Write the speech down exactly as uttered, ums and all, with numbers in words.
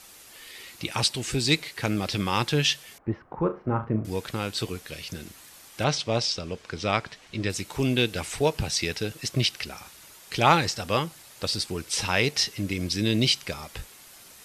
Die Astrophysik kann mathematisch bis kurz nach dem Urknall zurückrechnen. Das, was, salopp gesagt, in der Sekunde davor passierte, ist nicht klar. Klar ist aber, dass es wohl Zeit in dem Sinne nicht gab.